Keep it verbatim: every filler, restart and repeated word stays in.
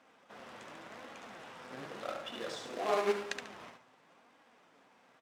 P S one.